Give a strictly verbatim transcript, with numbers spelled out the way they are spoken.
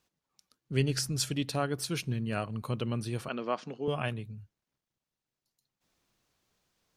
Wenigstens für die Tage zwischen den Jahren konnte man sich auf eine Waffenruhe einigen.